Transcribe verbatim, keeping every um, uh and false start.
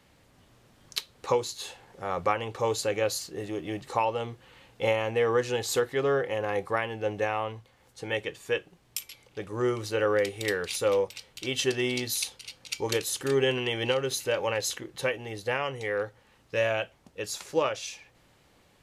post, uh, binding posts, I guess is what you would call them. And they were originally circular, and I grinded them down to make it fit the grooves that are right here. So each of these will get screwed in, and you notice that when I screw, tighten these down here, that it's flush